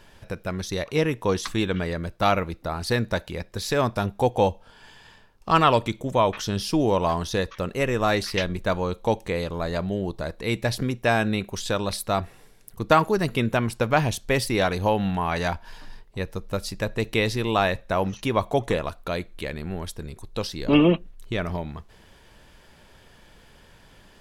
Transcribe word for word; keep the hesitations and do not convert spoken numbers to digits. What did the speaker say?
että tämmöisiä erikoisfilmejä me tarvitaan sen takia, että se on tämän koko analogikuvauksen suola on se, että on erilaisia, mitä voi kokeilla ja muuta. Että ei tässä mitään niinku sellaista, kun tämä on kuitenkin tämmöistä vähän spesiaalihommaa ja, ja tota, sitä tekee sillä lailla, että on kiva kokeilla kaikkia, niin mun mielestä niinku tosiaan mm-hmm. hieno homma.